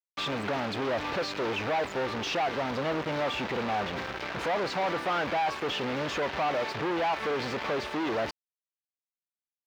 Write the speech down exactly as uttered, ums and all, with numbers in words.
of guns. We have pistols, rifles, and shotguns, and everything else you could imagine. And for all this hard-to-find bass fishing and inshore products, Buoy Outfitters is a place for you. That's